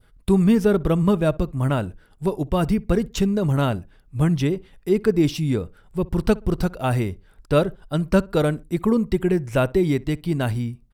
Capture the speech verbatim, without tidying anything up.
तुम्ही जर ब्रह्मव्यापक म्हणाल व उपाधी परिच्छिन्न म्हणाल म्हणजे एकदेशीय व पृथक् पृथक् आहे तर अंतःकरण इकडून तिकडे जाते येते की नाही?